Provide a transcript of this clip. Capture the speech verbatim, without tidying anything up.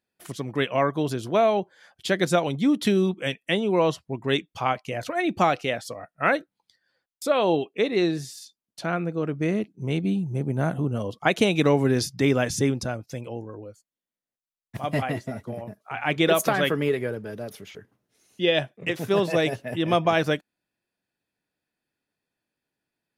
for some great articles as well. Check us out on YouTube and anywhere else where great podcasts or any podcasts are. All right. So it is time to go to bed. Maybe, maybe not. Who knows? I can't get over this daylight saving time thing over with. My body's not going. I, I get it's up. It's time like, for me to go to bed. That's for sure. Yeah. It feels like yeah, my body's like,